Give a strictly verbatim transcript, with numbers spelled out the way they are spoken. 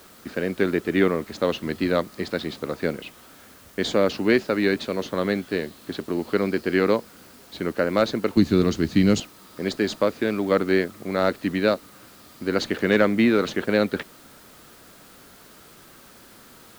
diferente del deterioro al que estaba sometida estas instalaciones. Eso a su vez había hecho no solamente que se produjera un deterioro, sino que además en perjuicio de los vecinos, en este espacio, en lugar de una actividad de las que generan vida, de las que generan tejido,